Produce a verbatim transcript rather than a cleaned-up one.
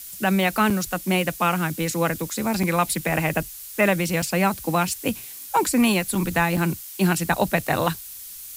ja kannustat meitä parhaimpiin suorituksiin, varsinkin lapsiperheitä televisiossa jatkuvasti. Onko se niin, että sun pitää ihan, ihan sitä opetella